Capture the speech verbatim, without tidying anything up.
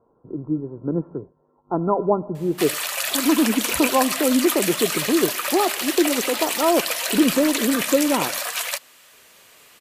in Jesus' ministry. And not once did Jesus say, oh, no, no, you got it wrong, so you misunderstood completely. What? You never said that? No, he didn't say, he didn't say that.